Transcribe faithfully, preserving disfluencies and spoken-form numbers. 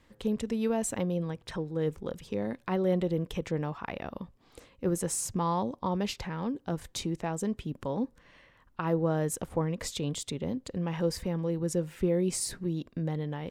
came to the U S, I mean like to live, live here, I landed in Kidron, Ohio. It was a small Amish town of two thousand people. I was a foreign exchange student, and my host family was a very sweet Mennonite